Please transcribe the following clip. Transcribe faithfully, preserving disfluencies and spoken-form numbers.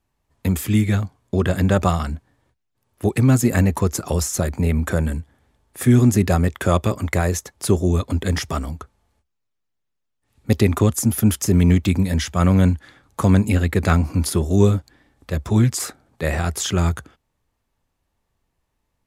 Im Flieger oder in der Bahn. Wo immer Sie eine kurze Auszeit nehmen können, führen Sie damit Körper und Geist zur Ruhe und Entspannung. Mit den kurzen fünfzehnminütigen Entspannungen kommen Ihre Gedanken zur Ruhe, der Puls, der Herzschlag